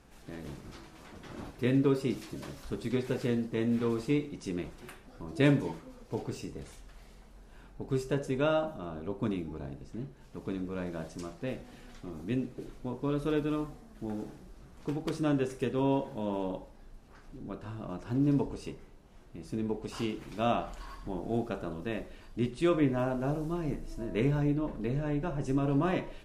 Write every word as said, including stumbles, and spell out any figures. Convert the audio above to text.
伝道師っていうんです。卒業した伝道師いちめい、全部牧師です。牧師たちがろくにんぐらいですね。ろくにんぐらいが集まって、うん、これそれぞれの副牧師なんですけど、担任牧師、主任牧師がもう多かったので、日曜日になる前ですね、礼拝の礼拝が始まる前、